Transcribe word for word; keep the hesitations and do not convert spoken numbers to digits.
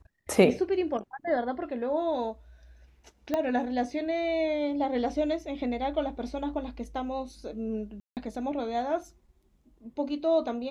Es Sí, súper importante, de verdad, porque luego, claro, las relaciones, las relaciones en general con las personas con las que estamos, mm, las que estamos rodeadas, un poquito también